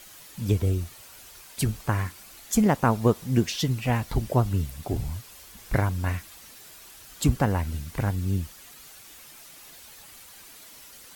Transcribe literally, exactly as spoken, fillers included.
Giờ đây, chúng ta chính là tạo vật được sinh ra thông qua miệng của Brahma. Chúng ta là những Brahmin.